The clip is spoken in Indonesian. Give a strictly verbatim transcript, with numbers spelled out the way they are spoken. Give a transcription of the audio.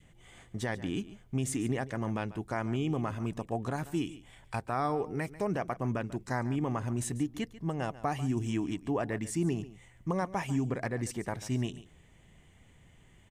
Jadi, misi ini akan membantu kami memahami topografi, atau Nekton dapat membantu kami memahami sedikit mengapa hiu-hiu itu ada di sini, mengapa hiu berada di sekitar sini.